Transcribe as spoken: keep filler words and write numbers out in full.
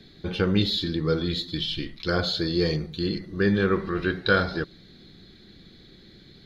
I lanciamissili balistici classe Yankee vennero progettati